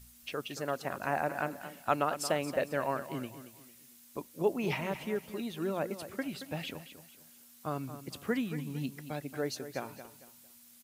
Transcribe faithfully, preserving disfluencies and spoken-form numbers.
churches in our town. I, I, I'm, I'm not saying that there aren't any. But what we have here, please realize, it's pretty special. Um, it's pretty unique by the grace of God.